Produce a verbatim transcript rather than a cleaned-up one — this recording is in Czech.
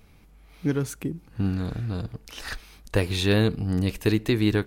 Kdo s kým? Ne, ne. Takže některé ty výroky